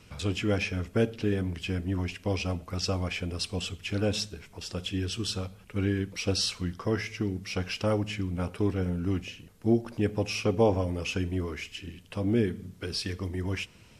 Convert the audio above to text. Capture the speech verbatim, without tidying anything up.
Zrodziła się w Betlejem, gdzie miłość Boża ukazała się na sposób cielesny w postaci Jezusa, który przez swój Kościół przekształcił naturę ludzi. Bóg nie potrzebował naszej miłości, to my bez Jego miłości